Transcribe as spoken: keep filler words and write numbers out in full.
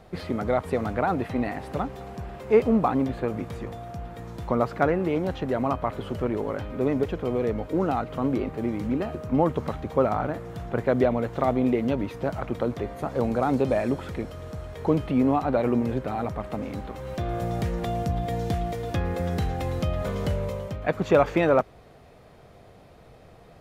grazie a una grande finestra e un bagno di servizio. Con la scala in legno accediamo alla parte superiore, dove invece troveremo un altro ambiente vivibile molto particolare, perché abbiamo le travi in legno a vista a tutta altezza e un grande Velux che continua a dare luminosità all'appartamento. Eccoci alla fine della